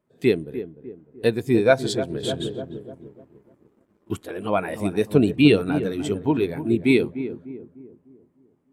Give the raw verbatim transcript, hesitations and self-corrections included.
Septiembre, es decir, de hace seis meses. Ustedes no van a decir de esto ni pío en la televisión pública, ni pío.